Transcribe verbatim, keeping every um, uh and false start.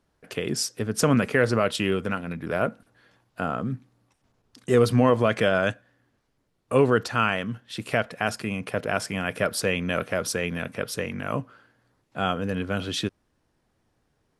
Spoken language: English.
case. If it's someone that cares about you, they're not going to do that. Um, it was more of like a over time, she kept asking and kept asking, and I kept saying no, kept saying no, kept saying no. Um, and then eventually she